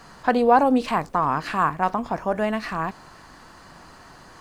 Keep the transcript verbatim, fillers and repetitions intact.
พอดีว่าเรามีแขกต่อค่ะเราต้องขอโทษด้วยนะคะ